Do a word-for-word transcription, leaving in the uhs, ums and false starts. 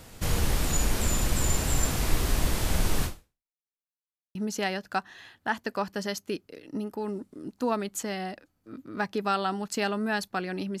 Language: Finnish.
Ihmisiä, jotka lähtökohtaisesti niin kuin tuomitsee väkivallan, mutta siellä on myös paljon ihmisiä,